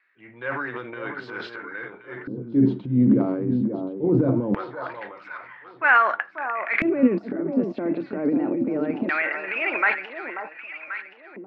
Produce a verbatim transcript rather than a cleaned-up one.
you never even knew existed. It's to you guys. What was that moment? Well, well, a good way to, to start describing that would be like, you know, in the beginning, Mike.